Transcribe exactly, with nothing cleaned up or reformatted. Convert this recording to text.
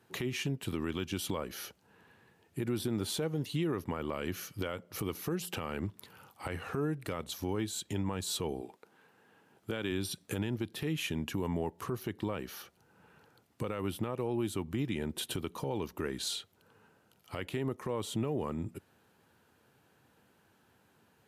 vocation to the religious life. It was in the seventh year of my life that, for the first time, I heard God's voice in my soul. That is, an invitation to a more perfect life. But I was not always obedient to the call of grace. I came across no one